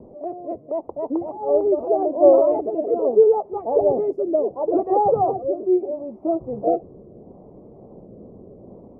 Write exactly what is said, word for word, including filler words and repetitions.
Oh, you got to go. You left my celebration though. Let's go.